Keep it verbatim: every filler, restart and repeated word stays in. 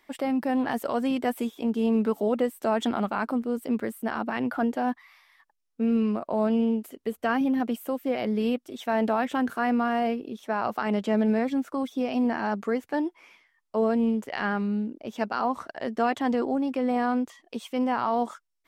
vorstellen können als Aussie, dass ich in dem Büro des Deutschen Honorarkonsuls in Brisbane arbeiten konnte. Und bis dahin habe ich so viel erlebt. Ich war in Deutschland dreimal. Ich war auf einer German Immersion School hier in uh, Brisbane. Und ähm, ich habe auch Deutsch an der Uni gelernt. Ich finde auch,